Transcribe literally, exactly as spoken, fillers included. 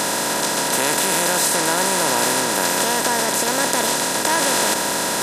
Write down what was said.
敵減らして何が悪いんだよ。警戒が強まったりターゲット